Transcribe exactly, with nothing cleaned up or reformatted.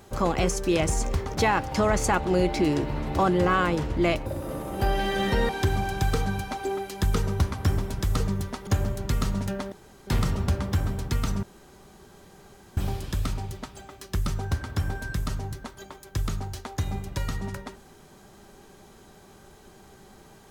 ของ เอส บี เอส จากโทรศัพท์มือถือออนไลน์และ